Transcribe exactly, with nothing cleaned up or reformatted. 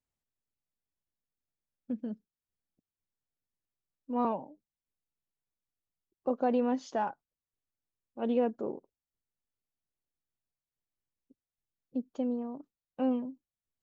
もう、わかりました。ありがとう。行ってみよう。うん。